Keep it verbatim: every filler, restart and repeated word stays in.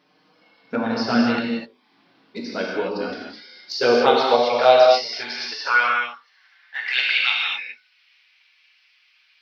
The one inside it, it's like water. So thanks for watching, guys. This concludes this tutorial.